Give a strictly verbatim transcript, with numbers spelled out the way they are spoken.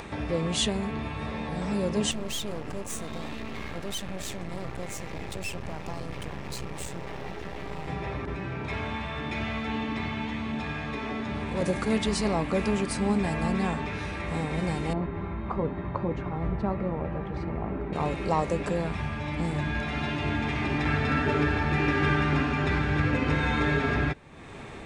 人生，然后有的时候是有歌词的，有的时候是没有歌词的，就是表达一种情绪。我的歌，这些老歌都是从我奶奶那儿，嗯，我奶奶口口传教给我的这些老老老的歌，嗯。